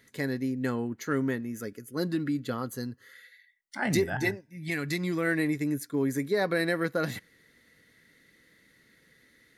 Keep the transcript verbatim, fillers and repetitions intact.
Kennedy, no. Truman, he's like, it's Lyndon B. Johnson. I knew Did, that. Didn't, you know, didn't you learn anything in school? He's like, yeah, but I never thought I'd...